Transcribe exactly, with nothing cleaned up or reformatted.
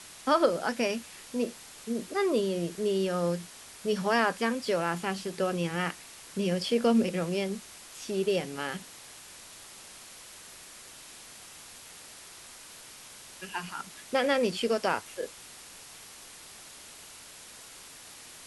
哦，OK，你，你，那你，你有，你活了这样久了，三十多年啦，你有去过美容院洗脸吗？好好，那那你去过多少次？